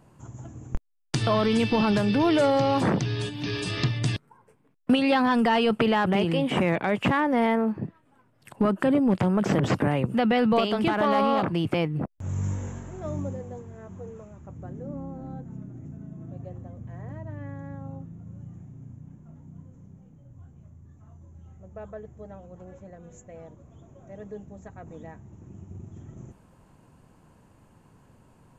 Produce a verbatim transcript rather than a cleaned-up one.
Panoorin niyo po hanggang dulo. Pamilyang Hanggayo Pilapil. Like and share our channel. Huwag kalimutang mag-subscribe. The bell button para laging updated. Hello, magandang hapon mga kabalot. Magandang araw. Magbabalot po ng uling sila, mister. Pero dun po sa kabila.